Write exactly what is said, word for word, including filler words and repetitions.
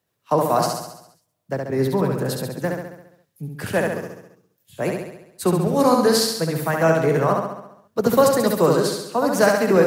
How fast that play is moving with respect to them. Incredible, right? So more on this when you find out later on. But the first thing, of course, is how exactly do I